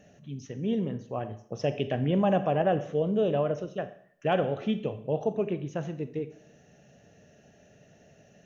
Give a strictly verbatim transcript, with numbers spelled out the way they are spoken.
quince mil mensuales. O sea que también van a parar al fondo de la obra social. Claro, ojito, ojo porque quizás se te... te